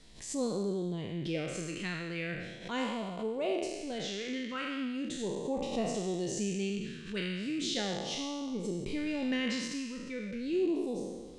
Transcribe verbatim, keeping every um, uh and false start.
Excellent little nightingale, said the cavalier. I have great pleasure in inviting you to a court festival this evening, when you shall charm his imperial majesty with your beautiful